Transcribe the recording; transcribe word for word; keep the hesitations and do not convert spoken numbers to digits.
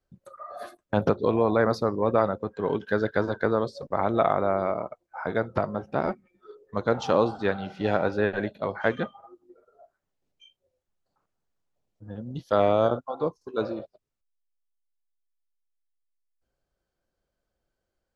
انت تقول له والله مثلا الوضع انا كنت بقول كذا كذا كذا، بس بعلق على حاجة انت عملتها، ما كانش قصدي يعني فيها اذى ليك او حاجة. فاهمني؟ فالموضوع في لذيذ.